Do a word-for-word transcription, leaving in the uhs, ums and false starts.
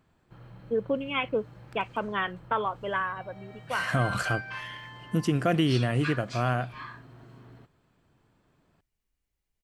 คือพูดง่ายๆคืออยากทำงานตลอดเวลาแบบนี้ดีกว่าอ๋อครับจริงๆก็ดีนะที่แบบว่า